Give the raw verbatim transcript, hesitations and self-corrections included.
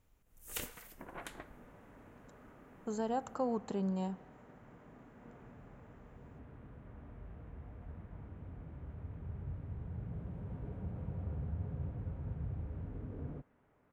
зарядка утренняя